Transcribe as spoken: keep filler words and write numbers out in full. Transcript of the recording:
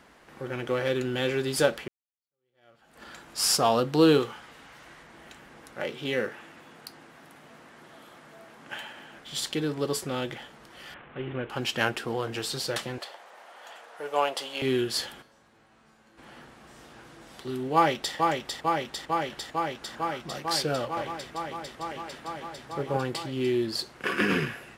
we're going to go ahead and measure these up here. We have solid blue right here. Just get it a little snug. I'll use my punch down tool in just a second. We're going to use blue, white, white, white, white, white, white, like so. We're going to use